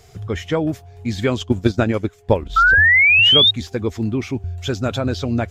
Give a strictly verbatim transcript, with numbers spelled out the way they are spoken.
kościołów i związków wyznaniowych w Polsce. Środki z tego funduszu przeznaczane są na